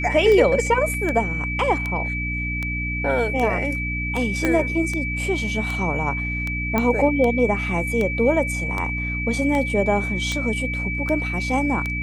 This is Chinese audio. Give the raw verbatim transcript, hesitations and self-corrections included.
可以有相似的爱好。嗯，对。哎，现在天气确实是好了，然后公园里的孩子也多了起来，我现在觉得很适合去徒步跟爬山呢。